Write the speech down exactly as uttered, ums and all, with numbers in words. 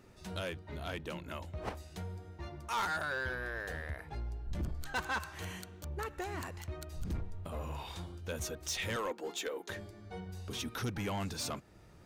I I don't know. Arr! Not bad. Oh, that's a terrible joke. But you could be on to something.